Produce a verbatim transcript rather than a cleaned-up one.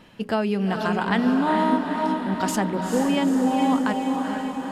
Ikaw yung nakaraan mo, yung kasalukuyan mo, at